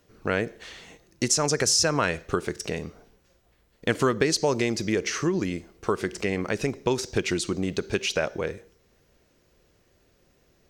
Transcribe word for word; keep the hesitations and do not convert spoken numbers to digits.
right? It sounds like a semi-perfect game. And for a baseball game to be a truly perfect game, I think both pitchers would need to pitch that way.